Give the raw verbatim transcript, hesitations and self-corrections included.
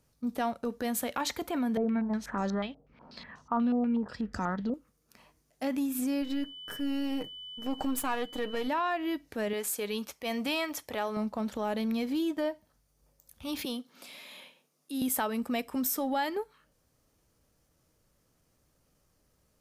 Então eu pensei, acho que até mandei uma mensagem ao meu amigo Ricardo a dizer que vou começar a trabalhar para ser independente, para ela não controlar a minha vida, enfim. E sabem como é que começou o ano?